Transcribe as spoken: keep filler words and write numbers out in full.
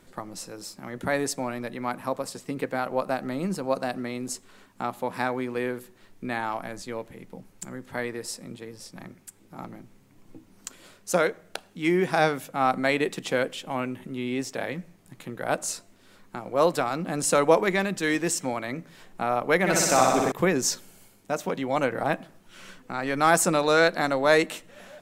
promises. And we pray this morning that you might help us to think about what that means and what that means uh, for how we live now as your people. And we pray this in Jesus' name. Amen. So you have uh, made it to church on New Year's Day. Congrats. Uh, well done. And so what we're going to do this morning, uh, we're going to start with a quiz. That's what you wanted, right? Uh, you're nice and alert and awake.